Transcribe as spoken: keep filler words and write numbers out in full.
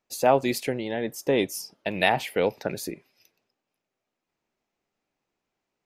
the southeastern United States, and Nashville, Tennessee.